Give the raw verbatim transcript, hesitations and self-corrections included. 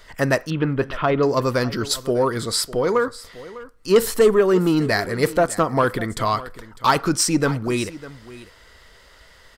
and that even the title of Avengers four is a spoiler, if they really mean that, and if that's not marketing talk, I could see them waiting.